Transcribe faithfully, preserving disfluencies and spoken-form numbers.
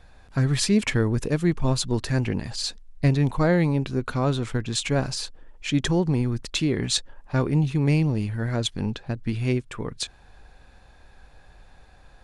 I received her with every possible tenderness, and inquiring into the cause of her distress, she told me with tears how inhumanly her husband had behaved towards her.